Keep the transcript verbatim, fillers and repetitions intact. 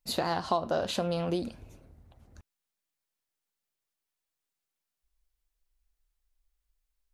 趣爱好的生命力。